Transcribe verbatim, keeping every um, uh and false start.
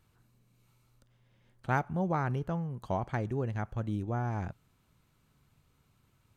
ครับเมื่อวานนี้ต้องขออภัยด้วยนะครับพอดีว่า